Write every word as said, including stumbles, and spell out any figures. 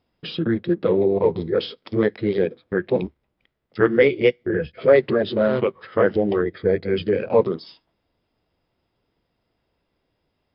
Security yes, for me, it is quite less now, but for very great as the others.